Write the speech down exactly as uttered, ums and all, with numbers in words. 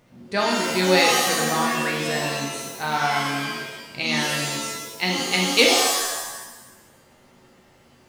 don't do it for the wrong reasons. Um, and and and if